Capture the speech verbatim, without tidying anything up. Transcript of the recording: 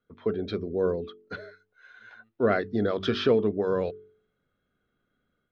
to put into the world, right? You know, to show the world